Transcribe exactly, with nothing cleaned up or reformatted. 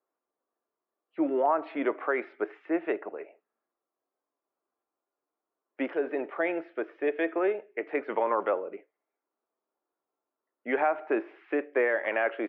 He wants you to pray specifically. Because in praying specifically, it takes vulnerability. You have to sit there and actually